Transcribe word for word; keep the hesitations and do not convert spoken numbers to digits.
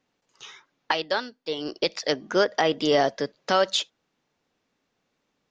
I don't think it's a good idea to touch